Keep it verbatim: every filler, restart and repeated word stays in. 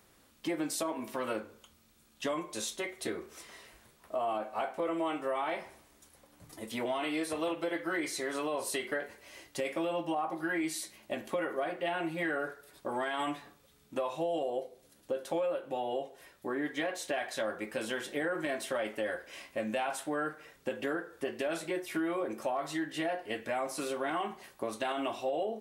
giving something for the junk to stick to. Uh, I put them on dry. If you want to use a little bit of grease, here's a little secret. Take a little blob of grease and put it right down here around the hole, the toilet bowl, where your jet stacks are, because there's air vents right there. And that's where the dirt that does get through and clogs your jet, it bounces around, goes down the hole,